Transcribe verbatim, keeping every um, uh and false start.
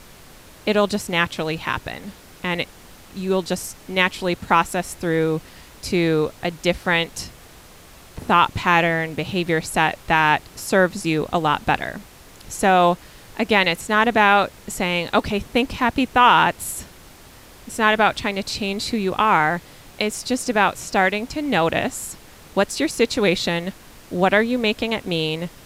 it'll just naturally happen. And it, you'll just naturally process through to a different thought pattern, behavior set that serves you a lot better. So again, it's not about saying, okay, think happy thoughts. It's not about trying to change who you are. It's just about starting to notice, what's your situation? What are you making it mean?